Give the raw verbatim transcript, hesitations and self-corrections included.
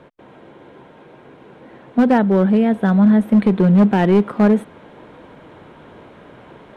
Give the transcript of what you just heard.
ما در برهه‌ای از زمان هستیم که دنیا برای کار